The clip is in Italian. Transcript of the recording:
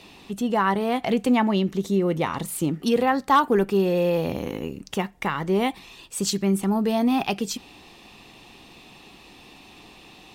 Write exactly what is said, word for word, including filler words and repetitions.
Litigare riteniamo implichi odiarsi. In realtà quello che, che accade, se ci pensiamo bene, è che ci